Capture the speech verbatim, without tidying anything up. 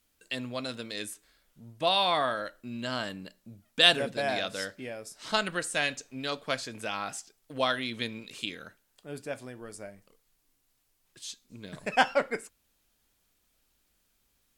And one of them is bar none better the than best. the other. Yes. one hundred percent, no questions asked. Why are you even here? It was definitely rosé. No.